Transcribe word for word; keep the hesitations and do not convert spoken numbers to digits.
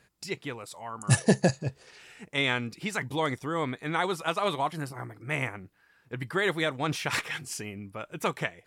ridiculous armor. And he's like blowing through him. And I was, as I was watching this, I'm like, man, it'd be great if we had one shotgun scene, but it's okay.